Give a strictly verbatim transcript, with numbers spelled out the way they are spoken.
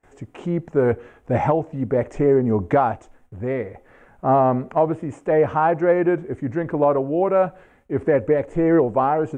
to keep the, the healthy bacteria in your gut there. Um, obviously, stay hydrated. If you drink a lot of water, if that bacteria or virus